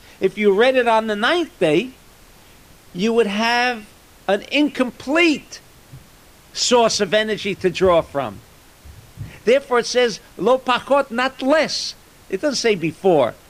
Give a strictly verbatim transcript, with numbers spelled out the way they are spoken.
If you read it on the ninth day, you would have an incomplete source of energy to draw from. Therefore it says, lo pachot, not less. It doesn't say before.